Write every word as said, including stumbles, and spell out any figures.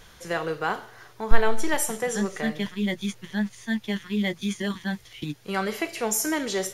vers le bas. On ralentit la synthèse vocale. vingt-cinq avril à dix, vingt-cinq avril à dix heures vingt-huit. Et en effectuant ce même geste